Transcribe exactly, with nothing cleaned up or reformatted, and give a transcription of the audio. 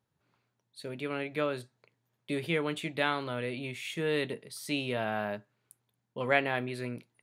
So what you want to go is do here, once you download it, you should see, uh, well right now I'm using